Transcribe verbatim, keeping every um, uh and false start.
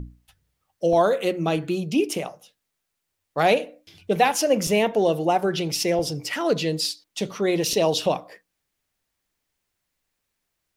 or it might be detailed, right? You know, that's an example of leveraging sales intelligence to create a sales hook.